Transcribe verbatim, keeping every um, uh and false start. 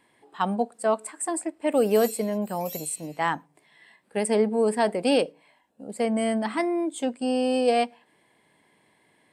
반복적 착상 실패로 이어지는 경우들이 있습니다. 그래서 일부 의사들이 요새는 한 주기에